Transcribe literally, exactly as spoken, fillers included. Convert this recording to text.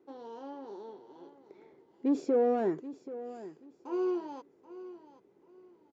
веселая